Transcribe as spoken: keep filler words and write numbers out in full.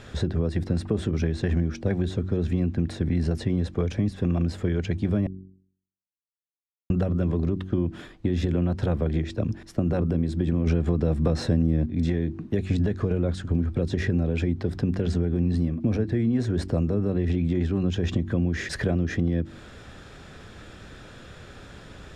sytuacji w ten sposób, że jesteśmy już tak wysoko rozwiniętym cywilizacyjnie społeczeństwem, mamy swoje oczekiwania. Standardem w ogródku jest zielona trawa gdzieś tam. Standardem jest być może woda w basenie, gdzie jakiś dekor relaksu komuś w pracy się należy i to w tym też złego nic nie ma. Może to i niezły standard, ale jeśli gdzieś równocześnie komuś z kranu się nie